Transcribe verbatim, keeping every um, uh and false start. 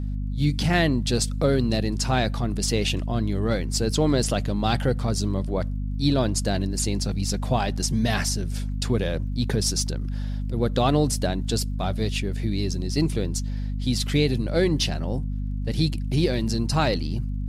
you can just own that entire conversation on your own. So it's almost like a microcosm of what Elon's done, in the sense of he's acquired this massive Twitter ecosystem. But what Donald's done, just by virtue of who he is and his influence, he's created an own channel that he he owns entirely,